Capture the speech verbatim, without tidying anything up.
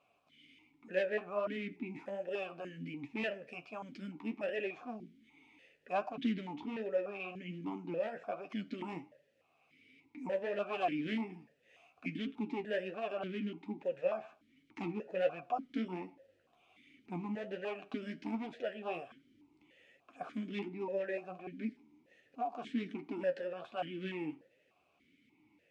Je l'avais demandé, puis son frère d'une ferme qui était en train de préparer les choses. Puis à côté d'entre eux, on avait une, une bande de vaches avec un torrent. Puis on avait la rivière. Puis de l'autre côté de la rivière, on avait notre troupeau de vaches. Ça veut dire qu'on n'avait pas de torrent. Puis à un moment donné, le torrent traverse la rivière. Puis la chandrière du relais comme je le dis. Alors qu'est-ce que c'est que le torrent traverse la rivière?